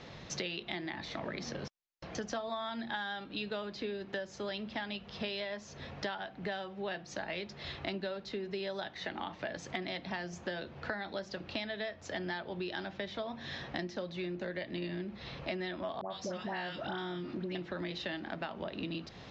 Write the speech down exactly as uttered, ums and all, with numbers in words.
state and national races. To tell on, um, you go to the Saline County K S dot gov website and go to the election office, and it has the current list of candidates, and that will be unofficial until June third at noon. And then it will also have um, the information about what you need to